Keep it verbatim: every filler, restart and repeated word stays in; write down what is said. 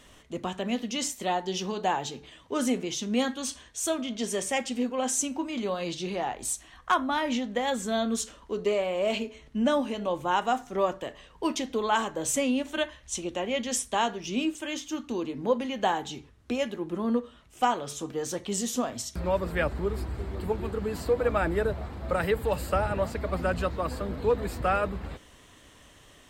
Departamento de Estradas de Rodagem. Os investimentos são de dezessete vírgula cinco milhões de reais. Há mais de dez anos, o D E R não renovava a frota. O titular da CEINFRA, Secretaria de Estado de Infraestrutura e Mobilidade, Pedro Bruno, fala sobre as aquisições. Novas viaturas que vão contribuir sobremaneira para reforçar a nossa capacidade de atuação em todo o estado.